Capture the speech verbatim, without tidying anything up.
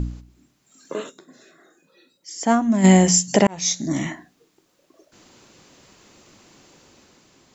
самое страшное